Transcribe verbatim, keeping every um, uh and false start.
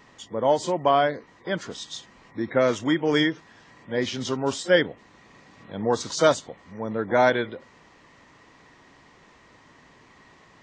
but also by interests, because we believe nations are more stable and more successful when they're guided